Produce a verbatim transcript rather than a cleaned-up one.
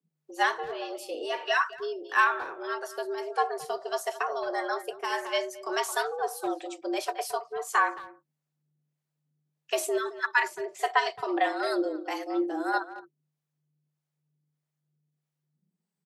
Exatamente. E, a, e a, uma das coisas mais importantes foi o que você falou, né? Não ficar, às vezes, começando o assunto. Tipo, deixa a pessoa começar. Porque senão tá parecendo que você tá ali cobrando, perguntando.